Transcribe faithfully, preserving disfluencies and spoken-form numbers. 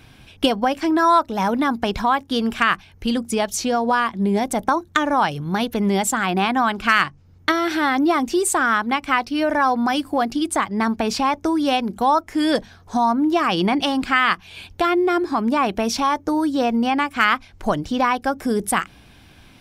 เก็บไว้ข้างนอกแล้วนำไปทอดกินค่ะพี่ลูกเจี๊ยบเชื่อว่าเนื้อจะต้องอร่อยไม่เป็นเนื้อทรายแน่นอนค่ะอาหารอย่างที่สามนะคะที่เราไม่ควรที่จะนำไปแช่ตู้เย็นก็คือหอมใหญ่นั่นเองค่ะการนำหอมใหญ่ไปแช่ตู้เย็นเนี่ยนะคะผลที่ได้ก็คือจะ